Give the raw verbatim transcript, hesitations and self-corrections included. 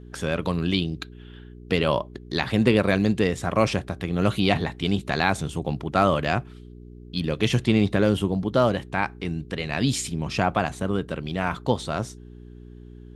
acceder con un link, pero la gente que realmente desarrolla estas tecnologías las tiene instaladas en su computadora, y lo que ellos tienen instalado en su computadora está entrenadísimo ya para hacer determinadas cosas,